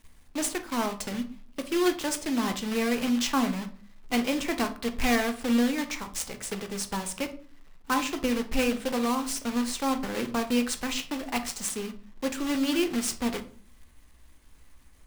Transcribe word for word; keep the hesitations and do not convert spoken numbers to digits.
Mister Carleton, if you will just imagine we are in China, and introduct a pair of familiar chopsticks into this basket, I shall be repaid for the loss of a strawberry by the expression of ecstasy which will immediately spread it